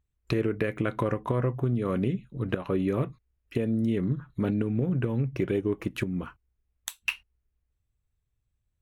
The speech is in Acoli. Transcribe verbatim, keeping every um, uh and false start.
Tedo dek lakotokoto kunyo-ni odoko yot pien nyim ma numu dong kirego ki cuma.